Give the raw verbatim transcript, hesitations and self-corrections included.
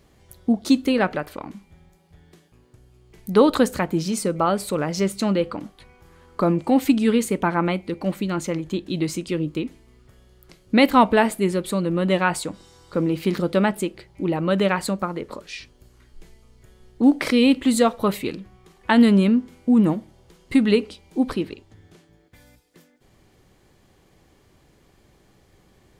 ou quitter la plateforme. D'autres stratégies se basent sur la gestion des comptes, comme configurer ses paramètres de confidentialité et de sécurité, mettre en place des options de modération, comme les filtres automatiques ou la modération par des proches, ou créer plusieurs profils, anonymes ou non, publics ou privés.